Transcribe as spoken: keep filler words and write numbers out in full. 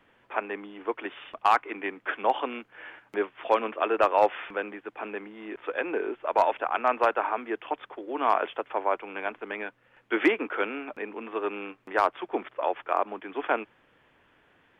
Pandemie wirklich arg in den Knochen. Wir freuen uns alle darauf, wenn diese Pandemie zu Ende ist. Aber auf der anderen Seite haben wir trotz Corona als Stadtverwaltung eine ganze Menge bewegen können in unseren ja, Zukunftsaufgaben. Und insofern